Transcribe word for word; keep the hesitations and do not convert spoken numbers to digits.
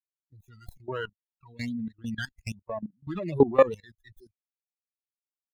And so this is where Dwayne and the Green Knight came from. We don't know who wrote it. It's, it's,